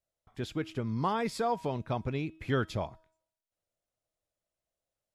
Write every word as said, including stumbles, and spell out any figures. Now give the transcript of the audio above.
to switch to my cell phone company, Pure Talk.